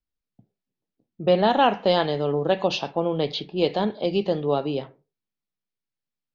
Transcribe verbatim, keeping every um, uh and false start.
Belar artean edo lurreko sakonune txikietan egiten du habia.